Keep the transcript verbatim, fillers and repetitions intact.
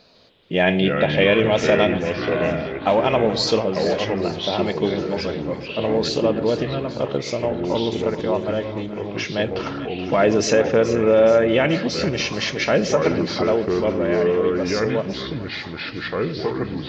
يعني يعني تخيلي مثلا، تخيلي مثلا آه، او انا ببص لها او ازاي، انا عشان ببص افهمك لها وجهة ازاي نظري عشان برضه. انا ببص لها دلوقتي ان انا في اخر سنه ومخلص تركيا وعمال اجري يمين وشمال وعايز اسافر. آه، يعني بص، مش مش مش عايز اسافر وعايز للحلاوه أسافر. بره يعني قوي، بس يعني هو بص مش مش مش عايز أسافر